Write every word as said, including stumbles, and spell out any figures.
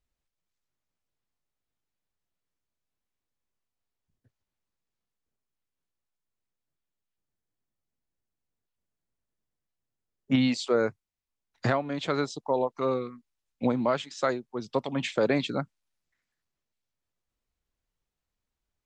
Isso é. Realmente, às vezes você coloca uma imagem que sai coisa totalmente diferente, né?